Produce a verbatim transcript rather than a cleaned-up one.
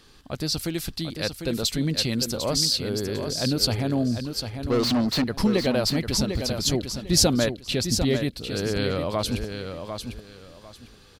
Og det er selvfølgelig fordi, er selvfølgelig at den der streamingtjeneste også øh, er nødt til at have nogle, have nogle, nogle ting, der kun ligger der, som ikke bliver sendt på T V to. Ligesom at Kirsten Birgit øh, og Rasmus... Øh, og Rasmus